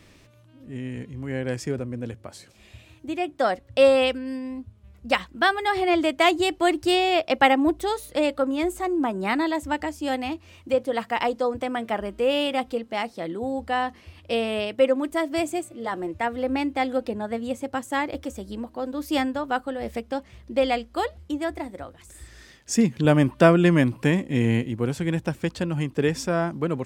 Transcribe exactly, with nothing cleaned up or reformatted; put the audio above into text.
y, y muy agradecido también del espacio. Director, eh, ya, vámonos en el detalle porque eh, para muchos eh, comienzan mañana las vacaciones. De hecho, las, hay todo un tema en carreteras, que el peaje a Luca, eh, pero muchas veces, lamentablemente, algo que no debiese pasar es que seguimos conduciendo bajo los efectos del alcohol y de otras drogas. Sí, lamentablemente, eh, y por eso que en esta fecha nos interesa, bueno, por